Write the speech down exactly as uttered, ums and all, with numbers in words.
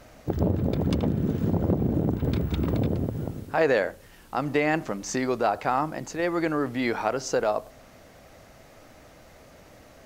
Hi there, I'm Dan from Seagull dot com, and today we're going to review how to set up